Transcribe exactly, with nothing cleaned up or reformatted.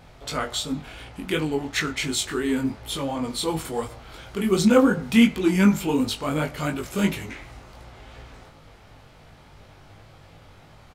text, and he'd get a little church history and so on and so forth. But he was never deeply influenced by that kind of thinking.